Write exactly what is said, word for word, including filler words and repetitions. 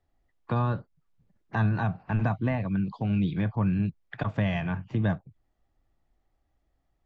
ก็อันอับอันดับแรกอะมันคงหนีไม่พ้นกาแฟเนอะที่แบบ